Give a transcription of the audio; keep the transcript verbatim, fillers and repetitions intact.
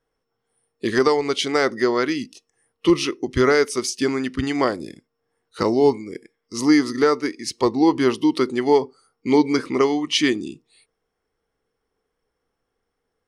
И когда он начинает говорить, тут же упирается в стену непонимания. Холодные, злые взгляды из-под лобья ждут от него нудных нравоучений.